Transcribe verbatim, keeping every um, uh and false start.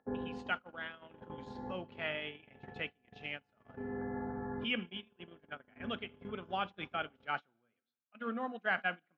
he stuck around, who's okay, and you're taking a chance on, he immediately moved another guy. And look, you would have logically thought it was Joshua Williams. Under a normal draft, I would